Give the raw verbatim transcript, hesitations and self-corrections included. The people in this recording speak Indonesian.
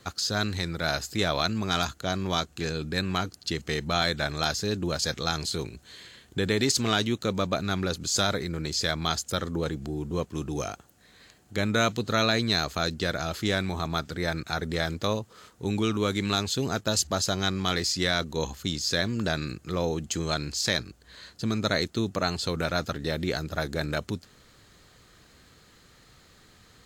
Aksan Hendra Setiawan mengalahkan wakil Denmark J P Bai dan Lasse dua set langsung. The Daddies melaju ke babak enam belas besar Indonesia Master dua ribu dua puluh dua. Ganda putra lainnya, Fajar Alfian Muhammad Rian Ardianto, unggul dua game langsung atas pasangan Malaysia Goh Fei Sem dan Lo Juan Sen. Sementara itu, perang saudara terjadi antara ganda putra